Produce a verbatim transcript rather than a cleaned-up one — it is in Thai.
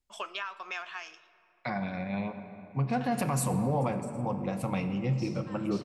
ขนยาวกว่าแมวไทยอ่ามันก็น่าจะผสมมั่วไปหมดแหละสมัยนี้ก็คือแบบใช่มันหลุด